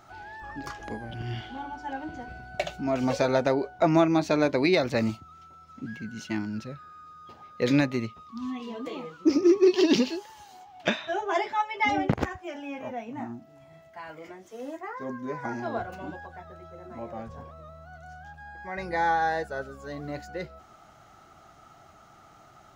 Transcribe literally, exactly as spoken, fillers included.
मर मसाला त मर मसाला त भइहाल्छ नि दिदी स्याम हुन्छ हेर्नु न दिदी गुड मर्निङ गाइस आज चाहिँ नेक्स्ट डे